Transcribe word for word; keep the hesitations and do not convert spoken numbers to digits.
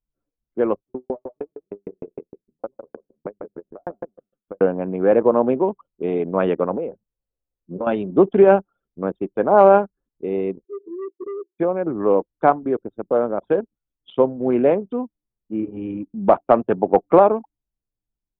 que los pero en el nivel económico eh, no hay economía, no hay industria, no existe nada, eh, los cambios que se puedan hacer son muy lentos y bastante poco claros,